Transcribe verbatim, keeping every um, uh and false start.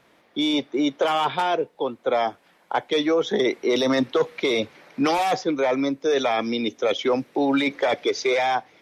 y, y trabajar contra aquellos eh, elementos que no hacen realmente de la administración pública que sea